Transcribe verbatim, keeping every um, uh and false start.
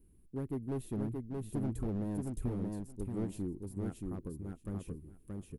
Recognition, recognition given to a man's given to a man's virtue is virtue, not properly friendship. Friendship.